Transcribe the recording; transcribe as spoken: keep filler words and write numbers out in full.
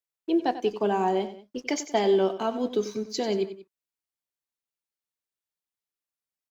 In particolare, il castello ha avuto funzione di